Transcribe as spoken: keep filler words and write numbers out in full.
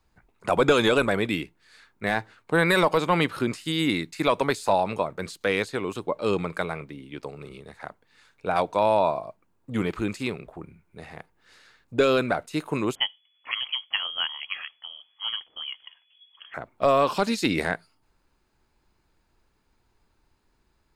แต่ว่าเดินเยอะเกินไปไม่ดีนะเพราะฉะนั้นเนี่ยเราก็จะต้องมีพื้นที่ที่เราต้องไปซ้อมก่อนเป็นสเปซที่เรารู้สึกว่าเออมันกำลังดีอยู่ตรงนี้นะครับแล้วก็อยู่ในพื้นที่ของคุณนะฮะเดินแบบที่คุณรู้ครับเอ่อข้อที่สี่ฮะ